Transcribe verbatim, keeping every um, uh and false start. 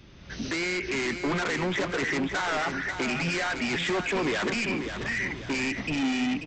de eh, una renuncia presentada el día dieciocho de abril. Eh, y